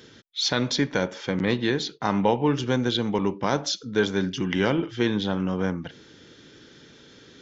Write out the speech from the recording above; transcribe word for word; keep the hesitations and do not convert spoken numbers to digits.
S'han citat femelles amb òvuls ben desenvolupats des del juliol fins al novembre.